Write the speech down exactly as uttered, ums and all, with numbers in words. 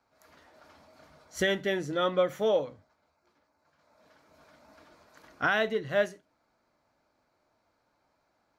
Sentence number four. عادل has